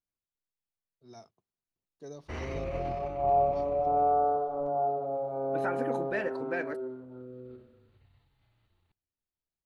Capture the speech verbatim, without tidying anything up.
لا. كده فاضل لك واحد. بس على فكره خد بالك خد بالك